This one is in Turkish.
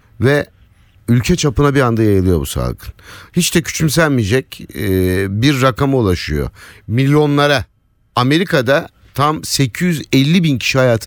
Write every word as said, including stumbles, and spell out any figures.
Ve ülke çapına bir anda yayılıyor bu salgın. Hiç de küçümsenmeyecek e, bir rakama ulaşıyor. Milyonlara. Amerika'da tam sekiz yüz elli bin kişi hayatını